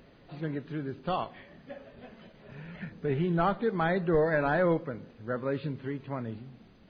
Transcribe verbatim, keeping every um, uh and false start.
He's going to get through this talk. But he knocked at my door and I opened. Revelation three twenty.